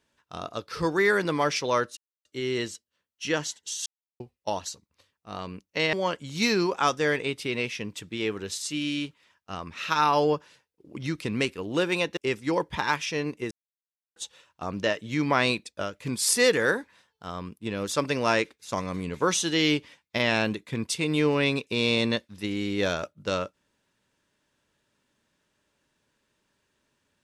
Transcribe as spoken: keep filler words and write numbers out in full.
Uh, a career in the martial arts is just so awesome. Um, and I want you out there in A T A Nation to be able to see um, how you can make a living at this. If your passion is um, that you might uh, consider, um, you know, something like Sangam University and continuing in the uh, the